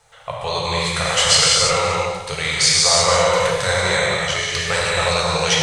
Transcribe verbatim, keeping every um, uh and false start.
a podobných country rapperov, ktorí si zaujímajú také témy a že je to pre nich naozaj dôležité.